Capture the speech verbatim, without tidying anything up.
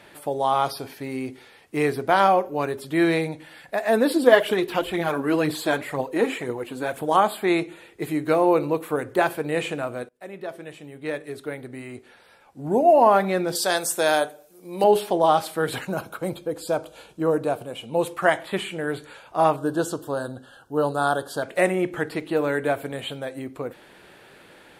philosophy is about, what it's doing. And this is actually touching on a really central issue, which is that philosophy, if you go and look for a definition of it, any definition you get is going to be wrong in the sense that most philosophers are not going to accept your definition. Most practitioners of the discipline will not accept any particular definition that you put.